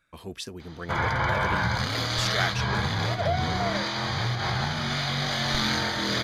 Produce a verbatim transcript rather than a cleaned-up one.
hopes that we can bring a little levity, distraction.